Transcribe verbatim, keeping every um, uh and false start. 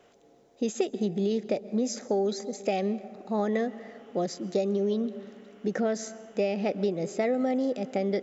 He said he believed that Miz Ho's stamp honour was genuine because there had been a ceremony attended